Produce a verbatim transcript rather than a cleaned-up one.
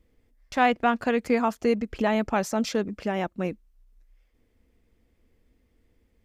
Şayet ben Karaköy'e haftaya bir plan yaparsam şöyle bir plan yapmayı